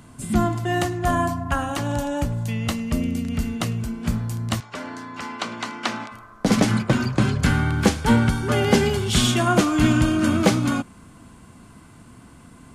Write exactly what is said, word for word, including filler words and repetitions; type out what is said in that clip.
Something that I feel. Let me show you.